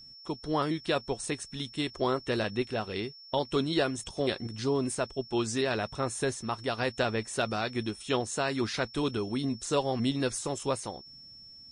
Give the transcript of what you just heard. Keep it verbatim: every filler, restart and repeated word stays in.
Co.U K pour s'expliquer. Elle a déclaré, Anthony Armstrong-Jones a proposé à la princesse Margaret avec sa bague de fiançailles au château de Windsor en mille neuf cent soixante.